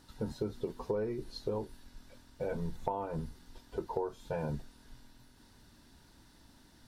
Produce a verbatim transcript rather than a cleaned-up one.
consist of clay, silt, and fine to coarse sand.